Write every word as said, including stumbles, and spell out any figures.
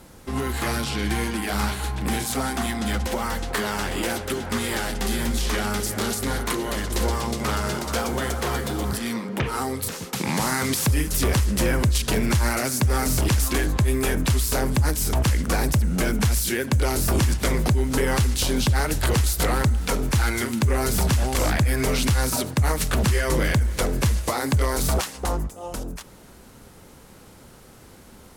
Выхожу в рельях, не звони мне пока. Я тут не один час, нас накроет волна. Давай погудим баунс. В моем сити девочки на разнос. Если ты не тусоваться, тогда тебе до свидос. В этом клубе очень жарко, устроим тотальный вброс. Твоей нужна заправка, белая, это попадос.